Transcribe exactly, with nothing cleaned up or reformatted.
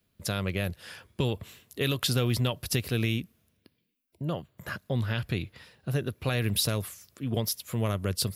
time again. But it looks as though he's not particularly not unhappy. I think the player himself, he wants, from what I've read, some,